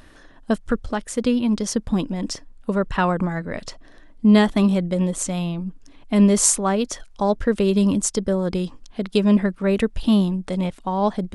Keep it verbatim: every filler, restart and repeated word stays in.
of perplexity and disappointment overpowered Margaret. Nothing had been the same, and this slight, all-pervading instability had given her greater pain than if all had